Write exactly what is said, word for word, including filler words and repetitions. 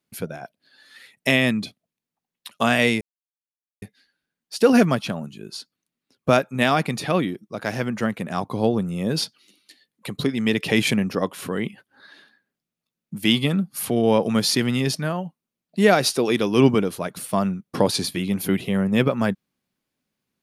for that. And I still have my challenges, but now I can tell you, like, I haven't drank an alcohol in years, completely medication and drug free, vegan for almost seven years now. Yeah, I still eat a little bit of like fun processed vegan food here and there, but my